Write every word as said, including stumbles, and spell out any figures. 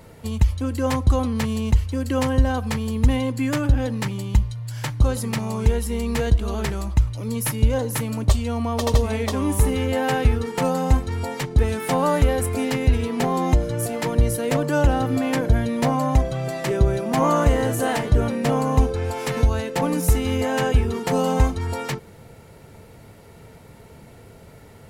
You don't call me, you don't love me, maybe you hurt me. Cause mo yezinga dolo, unisi yezi muchiyo mawelo. Unsi how you go, before yes kill more. Si bonisa you don't love me, earn more. The way more yes I don't know. Why couldn't see how you go.